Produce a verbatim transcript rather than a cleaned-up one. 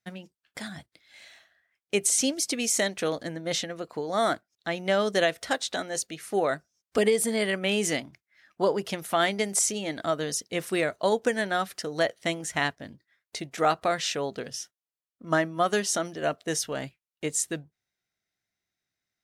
I mean, God. It seems to be central in the mission of A Cool On. I know that I've touched on this before, but isn't it amazing what we can find and see in others if we are open enough to let things happen, to drop our shoulders? My mother summed it up this way. It's the